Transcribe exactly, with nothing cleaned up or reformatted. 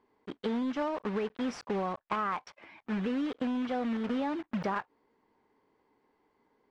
the Angel Reiki School at the angel medium dot com.